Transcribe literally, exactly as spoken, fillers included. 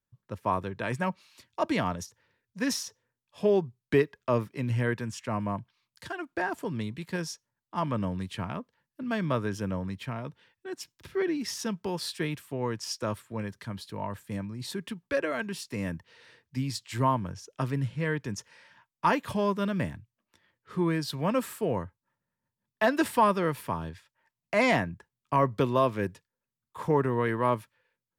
the father dies. Now, I'll be honest, this whole bit of inheritance drama kind of baffled me because I'm an only child and my mother's an only child. And it's pretty simple, straightforward stuff when it comes to our family. So to better understand these dramas of inheritance, I called on a man who is one of four and the father of five and our beloved Corduroy Rav.